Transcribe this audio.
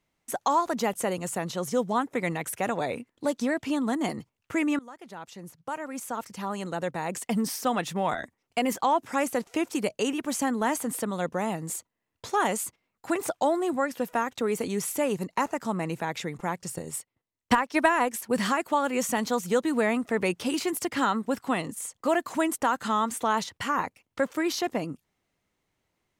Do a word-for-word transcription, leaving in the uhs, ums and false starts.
It's all the jet-setting essentials you'll want for your next getaway, like European linen, premium luggage options, buttery soft Italian leather bags, and so much more. And is all priced at fifty to eighty percent less than similar brands. Plus, Quince only works with factories that use safe and ethical manufacturing practices. Pack your bags with high-quality essentials you'll be wearing for vacations to come with Quince. Go to quince.com slash pack for free shipping.